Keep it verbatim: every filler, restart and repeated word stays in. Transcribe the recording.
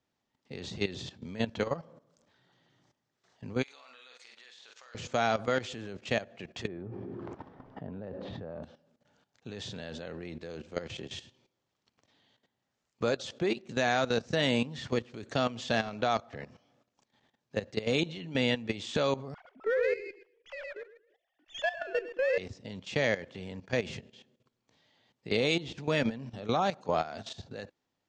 is his mentor. And we're going to look at just the first five verses of chapter two. And let's uh, listen as I read those verses. But speak thou the things which become sound doctrine, that the aged men be sober, faith, in charity, and patience. The aged women likewise, that